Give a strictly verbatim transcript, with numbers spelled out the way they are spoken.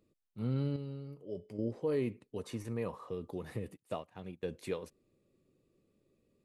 嗯，我不会，我其实没有喝过那个澡堂里的酒，